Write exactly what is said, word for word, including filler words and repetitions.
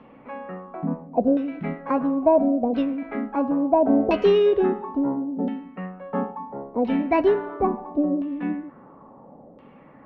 A do, a do, ba do, ba do, a do, ba do, ba do, do, do. A do, ba do, ba do.